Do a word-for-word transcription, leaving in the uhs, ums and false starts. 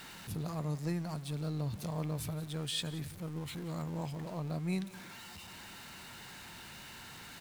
في الأراضين عجل الله تعالى فرجه الشريف بالروح وأرواح العالمين.